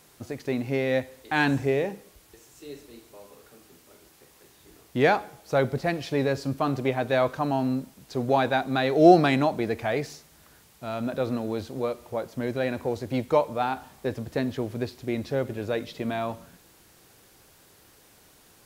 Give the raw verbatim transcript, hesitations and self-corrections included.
sixteen here and here. It's a C S V file, but the content won't fit. Yeah, so potentially there's some fun to be had there. I'll come on to why that may or may not be the case. Um, that doesn't always work quite smoothly. And of course, if you've got that, there's the potential for this to be interpreted as H T M L.